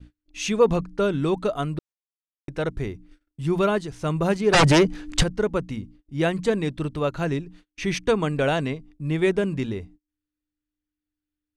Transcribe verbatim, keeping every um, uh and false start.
शिवभक्त लोक आंदोलनातर्फे युवराज संभाजीराजे छत्रपती यांच्या नेतृत्वाखालील शिष्टमंडळाने निवेदन दिले.